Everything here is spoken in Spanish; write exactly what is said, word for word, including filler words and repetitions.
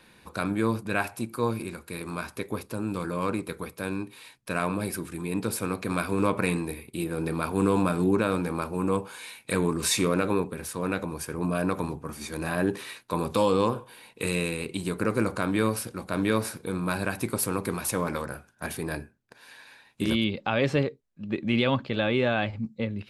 Los cambios drásticos y los que más te cuestan dolor y te cuestan traumas y sufrimientos son los que más uno aprende y donde más uno madura, donde más uno evoluciona como persona, como ser humano, como profesional, como todo. Eh, y yo creo que los cambios, los cambios eh, más drásticos son los que más se valoran al final. Y lo- Y a veces di- diríamos que la vida es, es